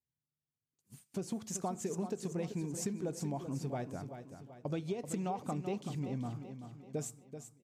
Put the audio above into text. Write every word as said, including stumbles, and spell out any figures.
versucht das Ganze runterzubrechen, simpler zu machen und so weiter. Aber jetzt im Nachgang denke ich mir immer, dass